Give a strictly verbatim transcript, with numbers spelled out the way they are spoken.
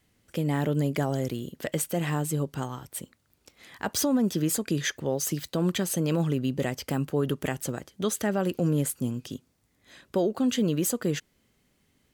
Národnej galérii v Esterházyho paláci. Absolventi vysokých škôl si v tom čase nemohli vybrať, kam pôjdu pracovať. Dostávali umiestnenky. Po ukončení vysokej školy